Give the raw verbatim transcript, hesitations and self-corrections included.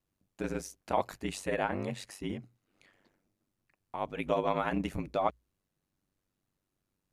dass es taktisch sehr eng war. Aber ich glaube, am Ende des Tages